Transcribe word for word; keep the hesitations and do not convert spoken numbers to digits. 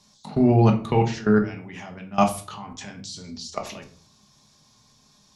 cool and kosher and we have enough contents and stuff like